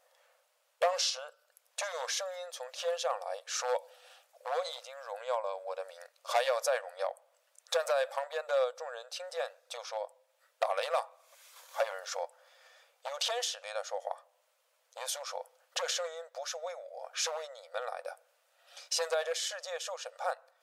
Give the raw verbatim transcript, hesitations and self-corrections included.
当时就有声音从天上来说，我已经荣耀了我的名，还要再荣耀。站在旁边的众人听见就说，打雷了。还有人说，有天使对他说话。耶稣说，这声音不是为我，是为你们来的。现在这世界受审判，